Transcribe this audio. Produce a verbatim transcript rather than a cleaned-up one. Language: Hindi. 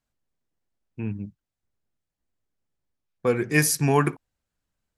हम्म। पर इस मोड